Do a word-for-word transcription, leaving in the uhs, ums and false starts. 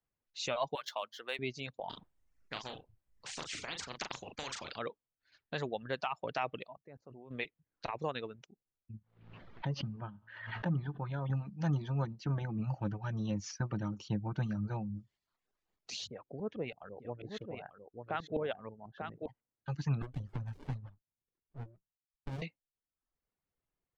小火炒至微微金黄，然后翻成大火爆炒羊肉。但是我们这大火大不了，电磁炉没达不到那个温度。还行吧，但你如果要用，那你如果就没有明火的话，你也吃不了铁锅炖羊肉呢。铁锅炖羊肉，我没吃过羊肉，我干锅羊肉吗？干锅，那不是你们北方的菜吗？嗯，哎，